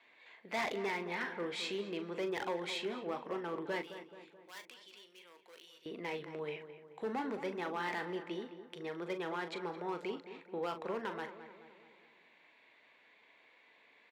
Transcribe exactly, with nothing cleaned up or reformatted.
Thaa inyanya rũcinĩ mũthenya o ũcio gwakorwo na ũrugarĩ wa digrii mĩrongo ĩrĩ na ĩmwe. Kuma mũthenya wa aramithi nginya mũthenya wa jumamothi gũgakorwo na